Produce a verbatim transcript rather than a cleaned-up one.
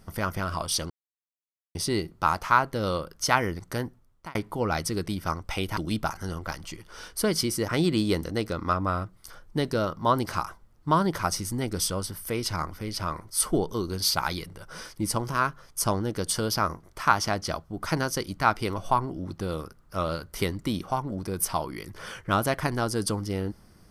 非常非常好的生活，是把他的家人跟带过来这个地方陪他赌一把那种感觉。所以其实韩奕黎演的那个妈妈，那个 Monica Monica 其实那个时候是非常非常错愕跟傻眼的。你从她从那个车上踏下脚步，看到这一大片荒芜的呃田地、荒芜的草原，然后再看到这中间